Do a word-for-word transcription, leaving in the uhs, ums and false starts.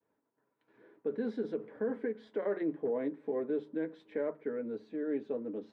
But this is a perfect starting point for this next chapter in the series on the Messiah.